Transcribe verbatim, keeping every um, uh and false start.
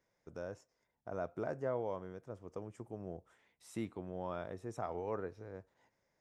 ¿verdad? A la playa o a mí me transporta mucho como, sí, como a ese sabor, ese,